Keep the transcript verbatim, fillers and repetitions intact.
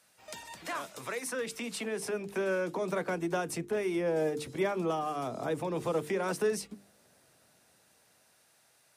Da. Vrei să știi cine sunt contracandidații tăi, Ciprian, la iPhone-ul fără fir astăzi?